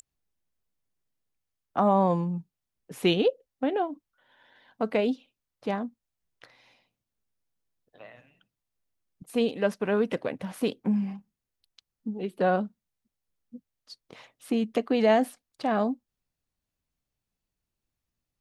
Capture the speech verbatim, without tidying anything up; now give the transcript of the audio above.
Um, sí, bueno, ok, ya. Sí, los pruebo y te cuento. Sí. Mm, listo. Sí, te cuidas. Chao.